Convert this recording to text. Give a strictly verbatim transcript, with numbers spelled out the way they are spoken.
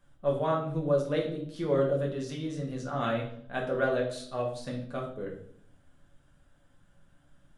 of one who was lately cured of a disease in his eye at the relics of Saint Cuthbert.